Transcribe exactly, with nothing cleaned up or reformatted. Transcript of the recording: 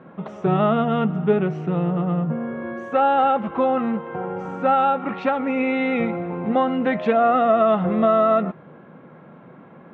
صد برسم صبر کن صبر کمی مانده که احمد